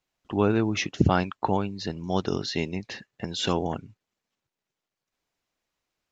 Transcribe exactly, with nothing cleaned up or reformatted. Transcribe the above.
whether we should find coins and models in it, and so on.